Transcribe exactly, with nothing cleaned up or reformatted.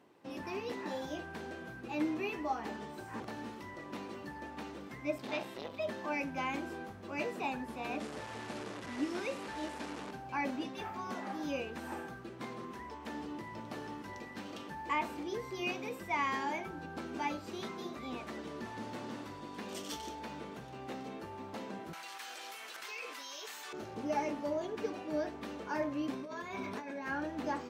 glittery tape, and ribbons. The specific organs or senses used is our beautiful ears. As we hear the sound by shaking it. After this, we are going to put our ribbon around the